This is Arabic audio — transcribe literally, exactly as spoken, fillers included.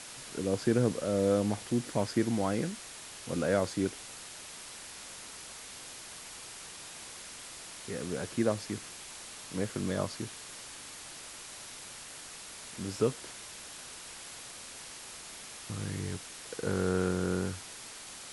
العصير هبقى محطوط في عصير معين ولا اي عصير؟ يعني اكيد عصير، مية في المية عصير. بالظبط. طيب. أه